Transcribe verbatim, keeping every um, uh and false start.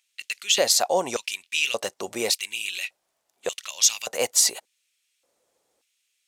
että kyseessä on jokin piilotettu viesti niille, jotka osaavat etsiä.